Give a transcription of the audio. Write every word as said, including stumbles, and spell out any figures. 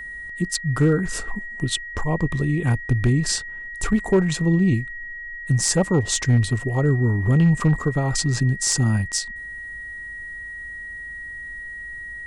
Its girth was probably at the base three quarters of a league, and several streams of water were running from crevasses in its sides.